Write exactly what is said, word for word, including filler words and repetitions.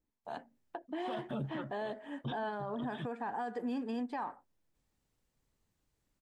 呃呃，我想说啥？呃，对您您这样，